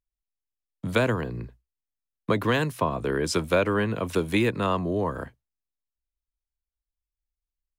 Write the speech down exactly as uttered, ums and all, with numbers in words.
Veteran. My grandfather is a veteran of the Vietnam War.